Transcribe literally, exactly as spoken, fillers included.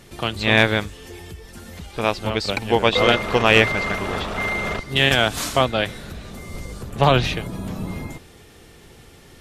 W końcu. Nie wiem. Teraz Dobra, mogę spróbować wiem, lekko ale... najechać na kogoś. Nie, nie, spadaj. Wal się.